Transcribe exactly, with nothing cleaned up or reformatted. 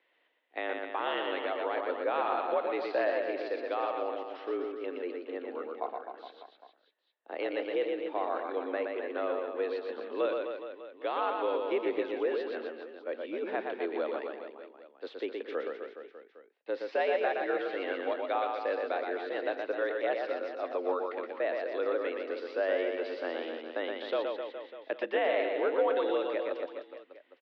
and finally got right with God, what did he say? He said, God wants truth in the inward parts. Uh, in the hidden part, you'll make it know wisdom. Look, God will give you his wisdom, but you have to be willing to speak the truth. To say about your sin what God says about your sin. That's the very essence of the word confess. It literally means to say the same thing. So, uh, today, we're going to look at